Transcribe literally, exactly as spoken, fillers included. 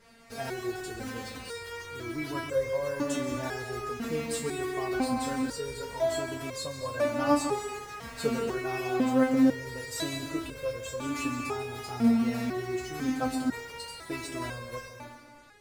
additive to the business. You know, we work very hard to have a complete suite of products and services, and also to be somewhat agnostic, so that we're not always recommending that same cookie cutter solution time and time again. It is truly customized based around what